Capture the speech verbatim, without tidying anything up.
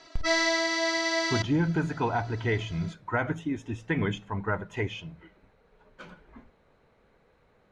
For geophysical applications, gravity is distinguished from gravitation.